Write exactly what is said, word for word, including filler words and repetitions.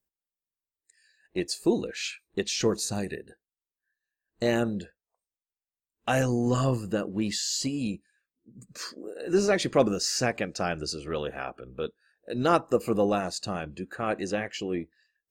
It's foolish. It's short-sighted. And I love that we see, this is actually probably the second time this has really happened, but not the for the last time. Ducat is actually